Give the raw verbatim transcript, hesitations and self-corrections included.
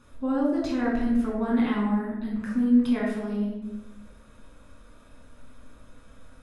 Boil the terrapin for one hour and clean carefully.